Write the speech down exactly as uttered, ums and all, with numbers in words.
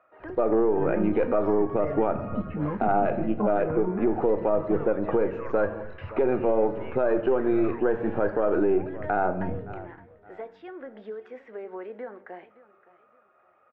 Bugger and you get bugger all plus one. Uh, you, uh, you'll, you'll qualify for your seven quid. So get involved, play, join the Racing Post Private League. Um, Зачем вы бьете своего ребенка?